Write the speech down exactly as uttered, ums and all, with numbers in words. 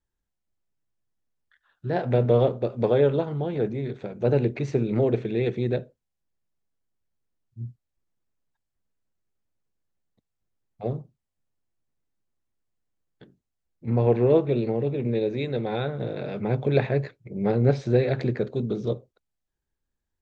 لا، ب- بغ- ب- بغير لها الميه دي فبدل الكيس المقرف اللي هي فيه ده. اه، ما هو الراجل ما هو الراجل ابن لذينه معاه معاه كل حاجه، معاه نفس زي اكل كتكوت بالظبط.